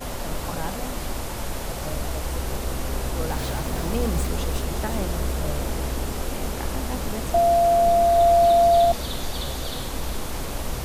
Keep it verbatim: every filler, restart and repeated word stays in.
קולאג'ה, הוא הולך שעה פעמים, מסלול של שנתיים, וככה הגעתי בעצם.